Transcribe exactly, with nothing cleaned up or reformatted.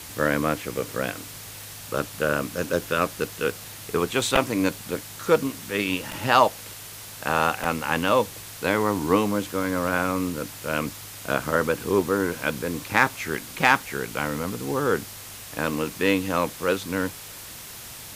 very much of a friend. But um, they, they felt that uh, it was just something that, that couldn't be helped. Uh, and I know there were rumors going around that um, uh, Herbert Hoover had been captured, captured, I remember the word, and was being held prisoner